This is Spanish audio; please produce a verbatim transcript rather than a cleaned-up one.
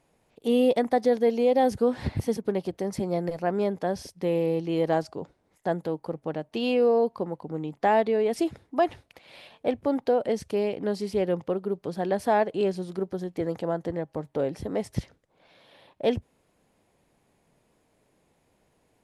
Y en taller de liderazgo se supone que te enseñan herramientas de liderazgo, tanto corporativo como comunitario y así. Bueno, el punto es que nos hicieron por grupos al azar y esos grupos se tienen que mantener por todo el semestre. El